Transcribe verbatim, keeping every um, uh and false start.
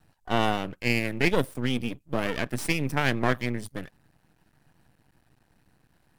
Um, and they go three deep, but at the same time, Mark Andrews has been